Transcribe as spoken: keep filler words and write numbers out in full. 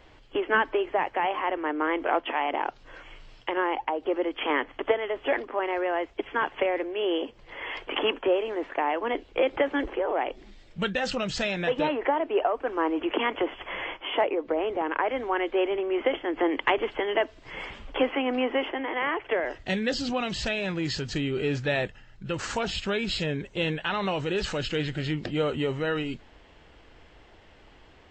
he's not the exact guy I had in my mind, but I'll try it out. And I, I give it a chance. But then at a certain point, I realized it's not fair to me to keep dating this guy when it, it doesn't feel right. But that's what I'm saying. That but yeah, you got to be open-minded. You can't just shut your brain down. I didn't want to date any musicians, and I just ended up kissing a musician and actor. And this is what I'm saying, Lisa, to you, is that the frustration in, I don't know if it is frustration because you, you're, you're very